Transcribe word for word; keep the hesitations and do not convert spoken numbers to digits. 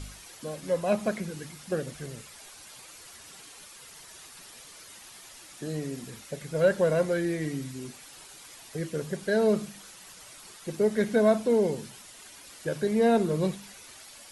No, nomás para que se le quite lo gracioso. Sí, para que se vaya cuadrando ahí. Oye, pero qué pedo, qué pedo que este vato ya tenía los dos,